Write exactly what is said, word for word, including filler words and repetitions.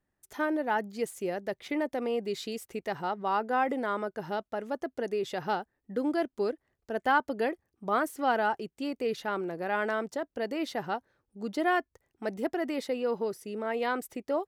राजस्थानराज्यस्य दक्षिणतमे दिशि स्थितः वागाड नामकः पर्वतप्रदेशः डूङ्गर्पुर, प्रतापगढ, बाँसवारा इत्येतेषां नगराणां च प्रदेशः गुजरात मध्यप्रदेशयोः सीमायां स्थितो